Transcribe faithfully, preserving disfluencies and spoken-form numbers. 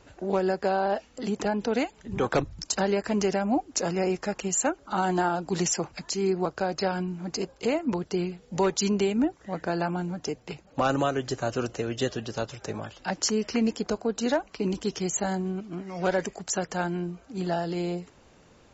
Walagaa liitaan ture. Iddoo kam? Caaliyaa kan jedhamu Caaliyaa eekaa keessa aanaa Gulisoo achi waggaa ja'an hojjedhee booddee Boojiin deeme waggaa lamaan hojjedhee. Maal maal hojjetaa turte? Hojjetu hojjetaa turte maal? Achi klinikii tokko jira. Klinikii keessaan warra dhukkubsataan ilaalee